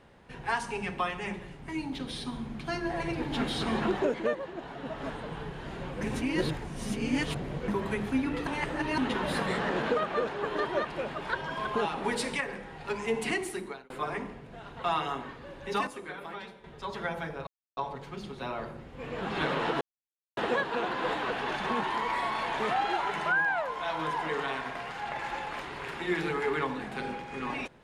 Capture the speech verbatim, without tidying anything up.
asking him by name, Angel song, play the angel song. See it? See it? Go quick, will you play an angel song? Uh, which again, intensely gratifying. Um, it's intensely gratifying. It's also gratifying that Oliver Twist was at our. That was pretty random. Usually we, we don't like to. We don't.